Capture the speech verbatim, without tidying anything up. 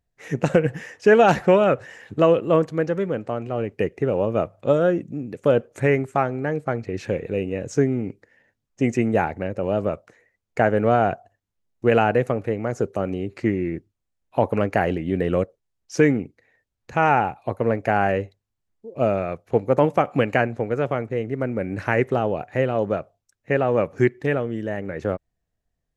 ตอนใช่ป่ะเพราะว่าเราเรามันจะไม่เหมือนตอนเราเด็กๆที่แบบว่าแบบเอ้ยเปิดเพลงฟังนั่งฟังเฉยๆอะไรเงี้ยซึ่งจริงๆอยากนะแต่ว่าแบบกลายเป็นว่าเวลาได้ฟังเพลงมากสุดตอนนี้คือออกกำลังกายหรืออยู่ในรถซึ่งถ้าออกกำลังกายเอ่อผมก็ต้องฟังเหมือนกันผมก็จะฟังเพลงที่มันเหมือนไฮป์เราอะให้เราแบบให้เราแบบฮึดให้เรามีแรงหน่อยใช่ไหม